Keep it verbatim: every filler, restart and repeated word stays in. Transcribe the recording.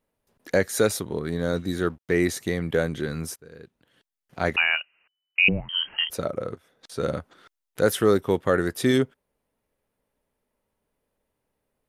accessible. You know, these are base game dungeons that I got out of. So that's a really cool part of it too.